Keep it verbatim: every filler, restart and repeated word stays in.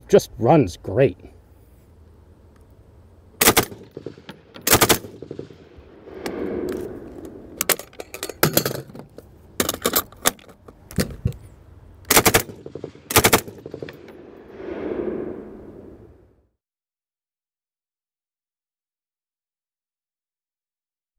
just runs great.